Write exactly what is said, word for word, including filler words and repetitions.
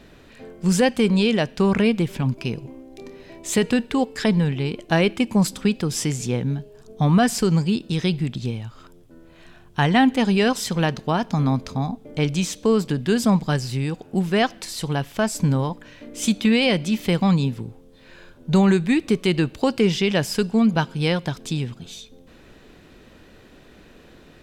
Vous atteignez la Torre de Flanqueo. Cette tour crénelée a été construite au seizième, en maçonnerie irrégulière. À l'intérieur, sur la droite, en entrant, elle dispose de deux embrasures ouvertes sur la face nord, situées à différents niveaux, dont le but était de protéger la seconde barrière d'artillerie.